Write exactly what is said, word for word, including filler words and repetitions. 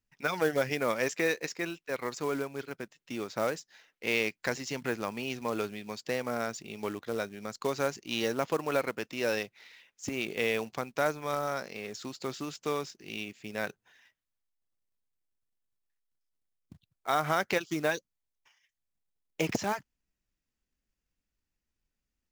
No, me imagino. Es que, es que el terror se vuelve muy repetitivo, ¿sabes? Eh, casi siempre es lo mismo, los mismos temas, involucra las mismas cosas y es la fórmula repetida de, sí, eh, un fantasma, eh, sustos, sustos y final. Ajá, que al final, exacto,